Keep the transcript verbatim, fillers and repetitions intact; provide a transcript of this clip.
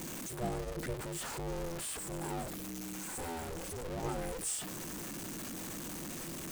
Small people's schools without uh, warrants.